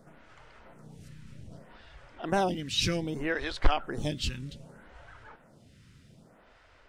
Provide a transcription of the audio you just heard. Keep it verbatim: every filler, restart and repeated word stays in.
I'm having him show me here his comprehension.